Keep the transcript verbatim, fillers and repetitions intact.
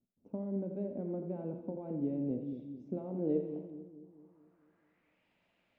Táir mo bith ar mo bhealach go bhaile anois, slán libh